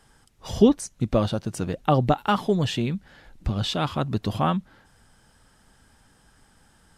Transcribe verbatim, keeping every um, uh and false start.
חוץ מפרשת תצווה. ארבעה חומשים, פרשה אחת בתוכם,